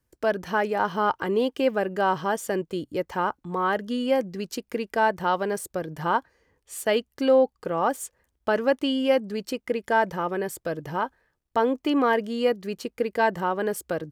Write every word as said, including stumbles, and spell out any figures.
स्पर्धायाः अनेके वर्गाः सन्ति यथा मार्गीय द्विचिक्रिका धावनस्पर्धा, सैक्लोक्रास्, पर्वतीय द्विचिक्रिका धावनस्पर्धा, पङ्क्तिमार्गीय द्विचिक्रिका धावनस्पर्धा